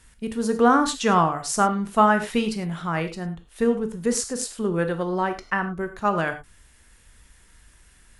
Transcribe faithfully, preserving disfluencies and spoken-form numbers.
It was a glass jar some five feet in height and filled with viscous fluid of a light amber color.